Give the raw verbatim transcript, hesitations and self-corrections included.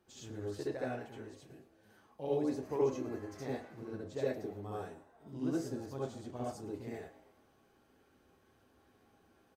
Entrepreneur, sit down at your instrument. Always approach it with intent, with an objective in mind. Listen as much as you possibly can.